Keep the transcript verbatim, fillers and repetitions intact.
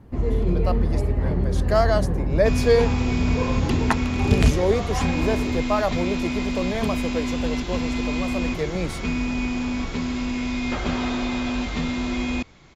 Μετά πήγε στην Πεσκάρα, στη Λέτσε. Η ζωή του συνδέθηκε πάρα πολύ και εκεί που τον έμαθε ο περισσότερος κόσμος και τον μάθαμε κι εμείς.